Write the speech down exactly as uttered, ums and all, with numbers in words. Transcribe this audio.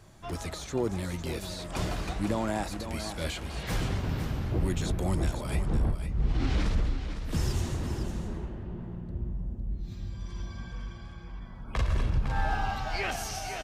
With extraordinary gifts. We don't ask to be special. We're just born that way.